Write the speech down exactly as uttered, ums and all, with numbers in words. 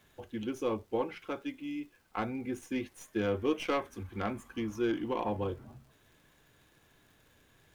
auch die Lissabon-Strategie angesichts der Wirtschafts- und Finanzkrise überarbeiten.